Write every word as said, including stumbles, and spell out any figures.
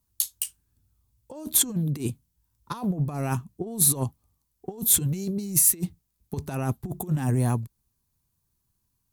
Otu nde amụbara ụzọ otu n'ime ise pụtara puku narị abụọ.